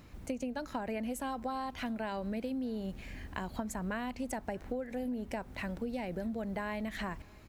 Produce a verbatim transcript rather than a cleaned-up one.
จริงๆต้องขอเรียนให้ทราบว่าทางเราไม่ได้มีความสามารถที่จะไปพูดเรื่องนี้กับทางผู้ใหญ่เบื้องบนได้นะคะ